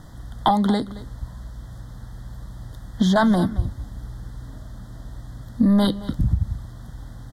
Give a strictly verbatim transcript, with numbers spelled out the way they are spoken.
anglais, jamais, mais,